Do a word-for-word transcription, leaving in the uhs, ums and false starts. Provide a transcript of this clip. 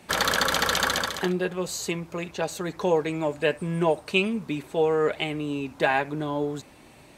And that was simply just recording of that knocking before any diagnose.